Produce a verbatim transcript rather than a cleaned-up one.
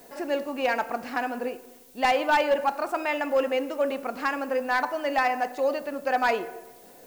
നിൽക്കുകയാണ് പ്രധാനമന്ത്രി. ലൈവായി ഒരു പത്രസമ്മേളനം പോലും എന്തുകൊണ്ട് ഈ പ്രധാനമന്ത്രി നടത്തുന്നില്ല എന്ന ചോദ്യത്തിന് ഉത്തരമായി